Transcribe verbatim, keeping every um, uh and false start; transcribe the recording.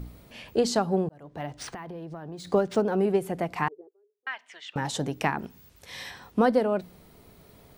És a Hungaroperett sztárjaival Miskolcon a Művészetek Házában március másodikán. Magyarország